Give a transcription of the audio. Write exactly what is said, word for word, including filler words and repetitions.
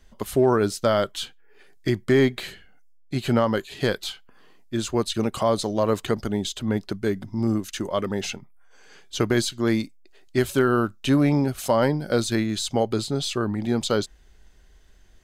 before is that a big economic hit is what's going to cause a lot of companies to make the big move to automation. So basically, if they're doing fine as a small business or a medium-sized